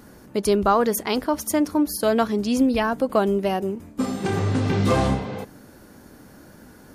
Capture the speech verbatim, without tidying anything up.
Mit dem Bau des Einkaufszentrums soll noch in diesem Jahr begonnen werden.